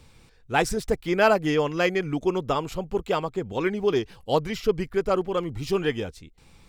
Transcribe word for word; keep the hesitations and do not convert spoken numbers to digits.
লাইসেন্সটা কেনার আগে অনলাইনের লুকোনো দাম সম্পর্কে আমাকে বলেনি বলে অদৃশ্য বিক্রেতার ওপর আমি ভীষণ রেগে আছি।